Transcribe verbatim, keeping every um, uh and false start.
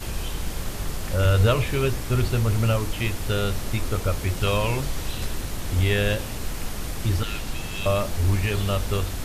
Další věc, kterou se můžeme naučit z těchto kapitol, je i za hluževnatost